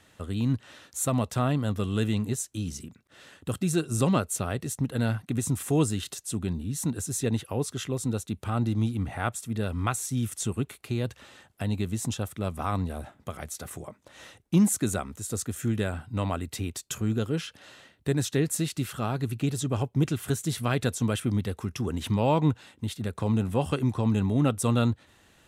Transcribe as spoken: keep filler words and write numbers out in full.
Summertime and the living is easy. Doch diese Sommerzeit ist mit einer gewissen Vorsicht zu genießen. Es ist ja nicht ausgeschlossen, dass die Pandemie im Herbst wieder massiv zurückkehrt. Einige Wissenschaftler warnen ja bereits davor. Insgesamt ist das Gefühl der Normalität trügerisch. Denn es stellt sich die Frage, wie geht es überhaupt mittelfristig weiter, zum Beispiel mit der Kultur? Nicht morgen, nicht in der kommenden Woche, im kommenden Monat, sondern